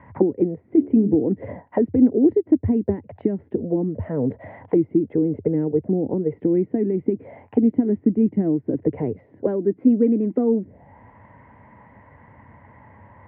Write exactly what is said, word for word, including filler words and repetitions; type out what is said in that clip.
in Sittingbourne has been ordered to pay back just one pound. Lucy joins me now with more on this story. So, Lucy, can you tell us the details of the case? Well, the two women involved